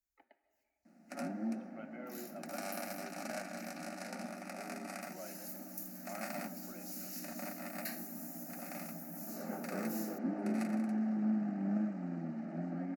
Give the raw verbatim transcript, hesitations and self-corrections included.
It's primarily a left-handed right arm brake.